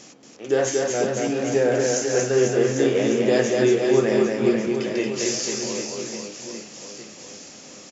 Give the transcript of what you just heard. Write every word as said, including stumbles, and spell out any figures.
There's nothing just better and just beautiful and beautiful.